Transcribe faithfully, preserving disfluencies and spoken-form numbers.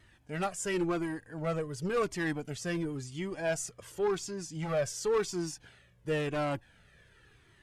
They're not saying whether whether it was military, but they're saying it was U S forces, U S sources that uh,